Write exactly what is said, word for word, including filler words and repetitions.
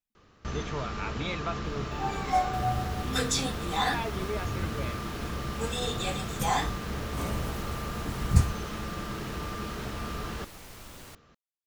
De hecho, a, a mí el básquet 고층입니다. 문이 열립니다.